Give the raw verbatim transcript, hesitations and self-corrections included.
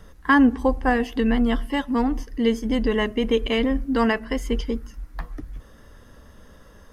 Anne propage de manière fervente les idées de la B D L dans la presse écrite.